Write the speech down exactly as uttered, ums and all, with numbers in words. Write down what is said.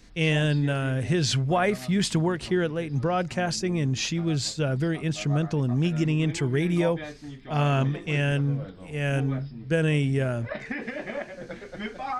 And uh, his wife used to work here at Leighton Broadcasting, and she was uh, very instrumental in me getting into radio, um, and and been a uh,